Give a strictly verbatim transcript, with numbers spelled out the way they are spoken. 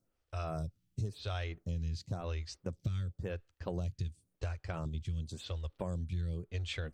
uh, his site and his colleagues, the Fire Pit Collective dot com. He joins us on the Farm Bureau Insurance